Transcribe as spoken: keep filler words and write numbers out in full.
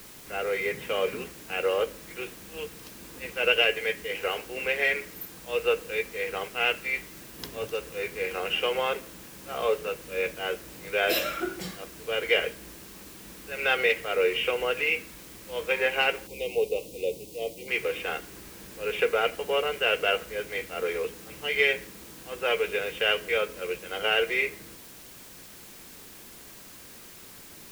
برای چالوس، هرات پیروز بود. محور قدیم تهران بومهن، آزادگاه تهران پردیس، آزادگاه تهران شمال و آزادگاه قزوین رد رفت و برگشت. ضمن محورهای شمالی فاقد هر گونه مداخلات جوی می باشند. بارش برف و باران در برخی از محورهای استانهای آذربایجان شرقی، آذربایجان غربی